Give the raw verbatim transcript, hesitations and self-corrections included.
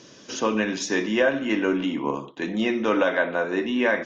son el cereal y el olivo, teniendo la ganadería